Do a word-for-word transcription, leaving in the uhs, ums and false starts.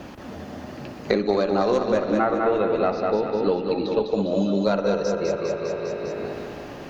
El gobernador Bernardo de Velasco lo utilizó como un lugar de destierro.